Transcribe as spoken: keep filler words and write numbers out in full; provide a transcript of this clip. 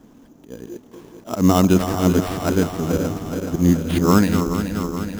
I'm, I'm just kind of excited for the, the new journey.